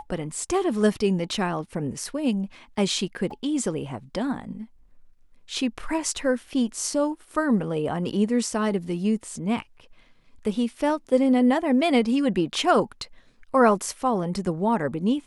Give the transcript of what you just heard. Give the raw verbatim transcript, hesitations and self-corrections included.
But instead of lifting the child from the swing, as she could easily have done, she pressed her feet so firmly on either side of the youth's neck that he felt that in another minute he would be choked, or else fall into the water beneath